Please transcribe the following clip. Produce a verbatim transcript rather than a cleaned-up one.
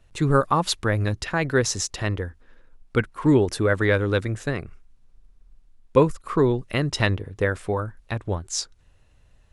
To her offspring, a tigress is tender, but cruel to every other living thing. Both cruel and tender, therefore, at once.